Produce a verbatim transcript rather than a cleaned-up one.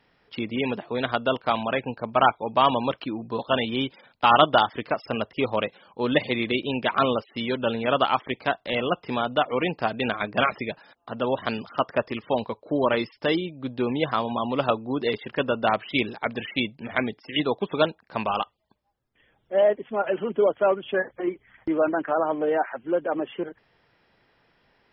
jeediyay madaxweynaha dalka Mareykanka Barack Obama markii uu booqanayay qaaradda Afrika sanadkii hore oo la xiriiray in gacan la siiyo dhalinyarada Afrika ee la timaada curinta dhinaca ganacsiga. Haddaba waxaan khadka telefoonka ku wareystay gudoomiyaha ama maamulaha guud ee shirkadda Dahabshiil Cabdirashiid Maxamed Siciid oo ku sugan Kampala. ee Ismaaciil runtii waa saad u sheegay diiwaankan kala hadlaya xaflad ama shir